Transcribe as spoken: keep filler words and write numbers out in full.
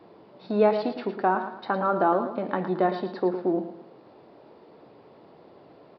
Hiyashi Chuka, Chana Dal, and Agedashi Tofu.